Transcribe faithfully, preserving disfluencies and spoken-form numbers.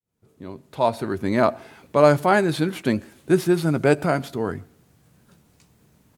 you know, toss everything out. But I find this interesting. This isn't a bedtime story.